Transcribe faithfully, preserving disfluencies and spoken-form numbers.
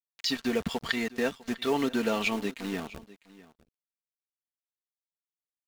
de la propriétaire détourne de l'argent des clients.